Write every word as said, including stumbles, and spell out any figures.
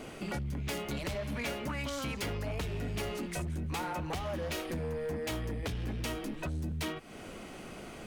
and every wish she makes, my mother hears.